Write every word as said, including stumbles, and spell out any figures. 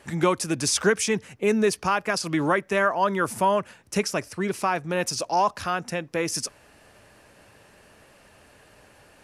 You can go to the description in this podcast. It'll be right there on your phone. It takes like three to five minutes. It's all content-based. It's